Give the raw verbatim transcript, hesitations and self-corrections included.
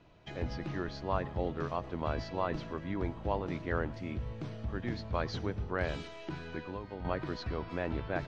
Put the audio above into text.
and secure slide holder. Optimized slides for viewing quality guarantee, produced by Swift brand, the global microscope manufacturer.